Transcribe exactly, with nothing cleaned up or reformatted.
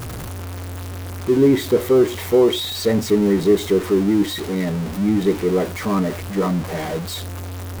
released the first force-sensing resistor for use in music electronic drum pads.